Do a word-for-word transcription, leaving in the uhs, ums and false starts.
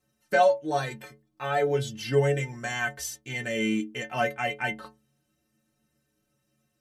felt like I was joining Max in a, like, I, I